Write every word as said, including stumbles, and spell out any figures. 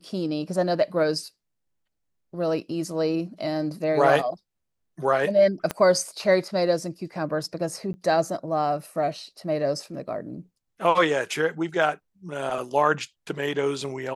zucchini, because I know that grows really easily and very right. well. Right. And then, of course, cherry tomatoes and cucumbers, because who doesn't love fresh tomatoes from the garden? Oh, yeah. We've got uh, large tomatoes, and we